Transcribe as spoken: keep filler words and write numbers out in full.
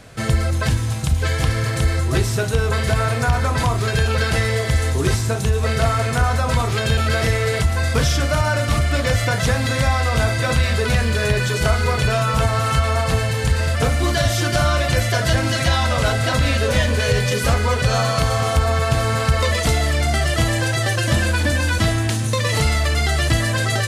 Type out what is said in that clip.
Ulisse deve andare nata a morire nell'are, Ulisse deve andare nata a morire nell'are, per sciatare tutta questa gente che non ha capito niente e ci sta a guardare. Per poter sciatare questa gente che non ha capito niente e ci sta a guardare.